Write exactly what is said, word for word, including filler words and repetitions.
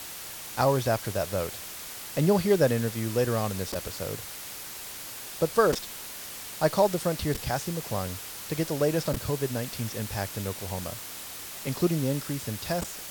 hours after that vote, and you'll hear that interview later on in this episode. But first, I called the Frontier's Cassie McClung to get the latest on covid nineteen's impact in Oklahoma, including the increase in tests